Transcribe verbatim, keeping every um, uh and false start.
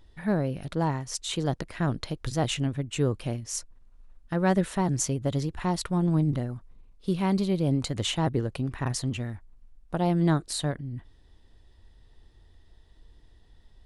Hurry, at last, she let the Count take possession of her jewel-case. I rather fancied that as he passed one window, he handed it in to the shabby-looking passenger, but I am not certain.